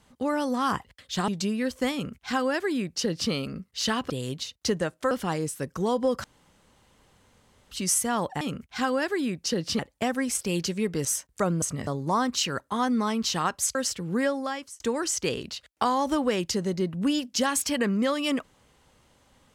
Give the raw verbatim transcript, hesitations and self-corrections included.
or a lot. Shop you do your thing, however you cha-ching. Shop Stage to the Shopify is the global you sell thing, however you cha-ching at every stage of your business. From the launch your online shop's first real-life store stage, all the way to the did we just hit a million